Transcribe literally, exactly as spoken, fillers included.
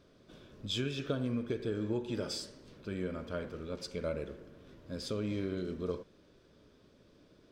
十字架に向けて動き出すというようなタイトルが付けられる、そういうブロック。